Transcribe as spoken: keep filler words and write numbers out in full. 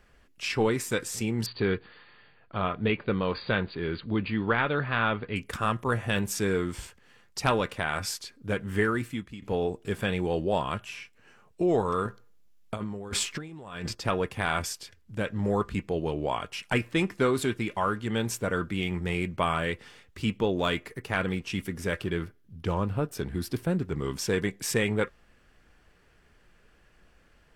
choice that seems to uh, make the most sense is, would you rather have a comprehensive telecast that very few people, if any, will watch, or a more streamlined telecast that more people will watch? I think those are the arguments that are being made by people like Academy Chief Executive Dawn Hudson, who's defended the move, saying, saying that